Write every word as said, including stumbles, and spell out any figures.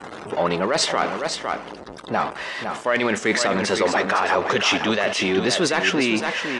of owning a restaurant. A restaurant. Now, now, for anyone who freaks out and says, "Oh my God, how could she do that to you?" This was actually